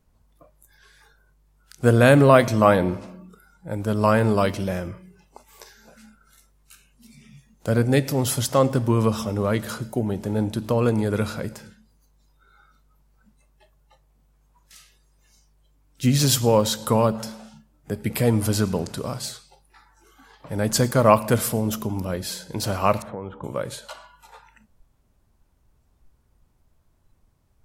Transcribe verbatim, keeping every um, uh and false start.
The lamb like lion and the lion like lamb. Dat het net ons verstand te bowe gaan, hoe hy gekom het, en in totale nederigheid. Jesus was God that became visible to us. En hy het sy karakter vir ons kom wys, en sy hart vir ons kom wys.